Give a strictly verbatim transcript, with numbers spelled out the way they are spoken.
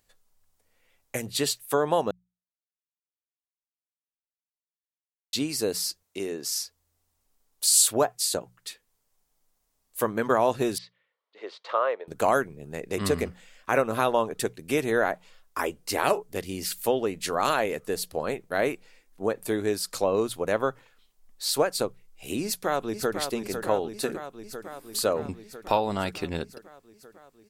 And just for a moment, Jesus is sweat-soaked from, remember, all his his time in the garden, and they, they mm. took him. I don't know how long it took to get here. I, I doubt that he's fully dry at this point, right? Went through his clothes, whatever. Sweat-soaked. He's probably he's pretty probably stinking cold, too. Probably, probably, so probably, Paul and I can